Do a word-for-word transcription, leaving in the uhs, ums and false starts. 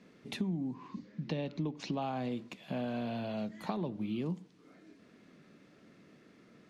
Two that looks like a color wheel.